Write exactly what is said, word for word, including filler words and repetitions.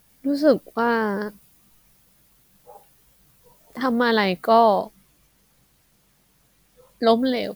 รู้สึกว่าทำอะไรก็ล้มเหลว